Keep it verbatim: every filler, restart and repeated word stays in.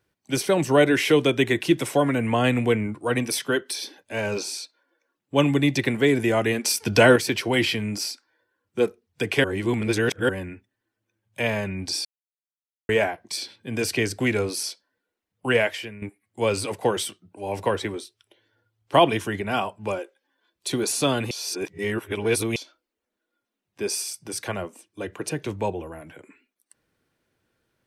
This film's writers showed that they could keep the format in mind when writing the script, as one would need to convey to the audience the dire situations that the character are in, and react. In this case, Guido's reaction was, of course, well, of course, he was probably freaking out, but to his son, he this this kind of like protective bubble around him.